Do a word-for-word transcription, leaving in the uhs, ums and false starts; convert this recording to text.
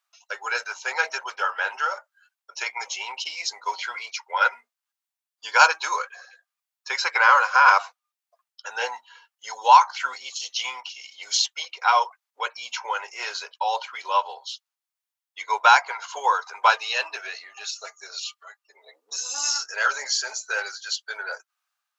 Like what the thing I did with Dharmendra, of taking the gene keys and go through each one, you got to do it. It takes like an hour and a half, and then you walk through each gene key. You speak out what each one is at all three levels. You go back and forth, and by the end of it, you're just like this, and everything since then has just been in a